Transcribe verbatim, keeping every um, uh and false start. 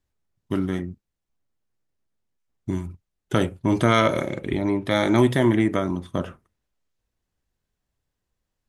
ولا ايه؟ مم. طيب وانت، يعني انت ناوي تعمل ايه بعد ما تتخرج؟